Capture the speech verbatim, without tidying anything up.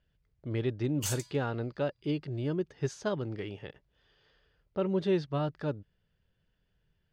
मेरे दिन भर के आनंद का एक नियमित हिस्सा बन गई हैं, पर मुझे इस बात का